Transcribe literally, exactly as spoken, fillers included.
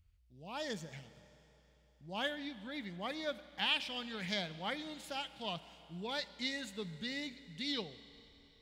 Why is it happening? Why are you grieving? Why do you have ash on your head? Why are you in sackcloth? What is the big deal?